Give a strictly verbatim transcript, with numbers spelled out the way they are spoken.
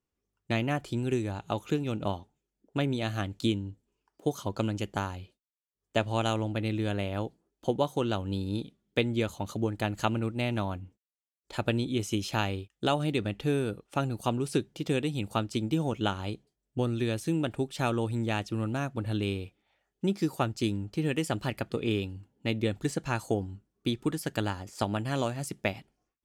นายหน้าทิ้งเรือเอาเครื่องยนต์ออกไม่มีอาหารกินพวกเขากำลังจะตายแต่พอเราลงไปในเรือแล้วพบว่าคนเหล่านี้เป็นเหยื่อของขบวนการค้ามนุษย์แน่นอนทาปนีเอียดศรีชัยเล่าให้เดอะแมทเทอร์ฟังถึงความรู้สึกที่เธอได้เห็นความจริงที่โหดร้ายบนเรือซึ่งบรรทุกชาวโรฮิงญาจำนวนมากบนทะเลนี่คือความจริงที่เธอได้สัมผัสกับตัวเองในเดือนพฤษภาคมปีพุทธศักราชสองพันห้าร้อยห้าสิบแปด